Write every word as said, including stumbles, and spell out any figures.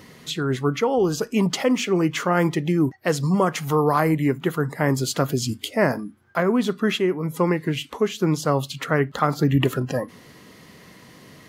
series where Joel is intentionally trying to do as much variety of different kinds of stuff as he can. I always appreciate when filmmakers push themselves to try to constantly do different things.